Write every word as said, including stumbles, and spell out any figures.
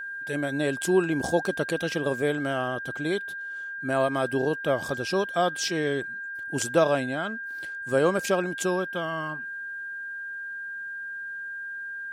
הם נאלצו למחוק את הקטע של רבל מהתקליט, מהמהדורות החדשות, עד שהוסדר העניין, והיום אפשר למצוא את ה...